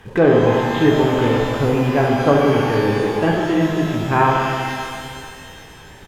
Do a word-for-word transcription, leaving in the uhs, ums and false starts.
个人的行事风格可以让照顾你的人，但是这件事情它